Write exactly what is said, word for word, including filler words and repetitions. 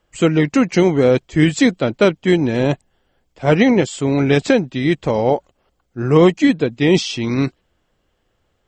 Solitu Chungwe Tujik Dan Tabdu Ne Taring Ne Sung Lechan Di To Loju Da Den Xing